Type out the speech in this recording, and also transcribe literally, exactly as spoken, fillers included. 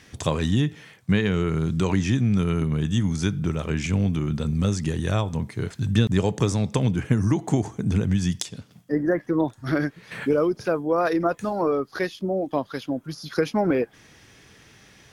travailler, mais euh, d'origine, euh, vous m'avez dit, vous êtes de la région de, d'Annemasse, Gaillard, donc euh, vous êtes bien des représentants de, locaux de la musique. Exactement, de la Haute-Savoie, et maintenant, euh, fraîchement, enfin fraîchement, plus si fraîchement, mais